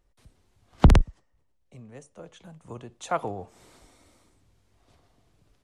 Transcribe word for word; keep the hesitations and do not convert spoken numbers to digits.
In Westdeutschland wurde Charro!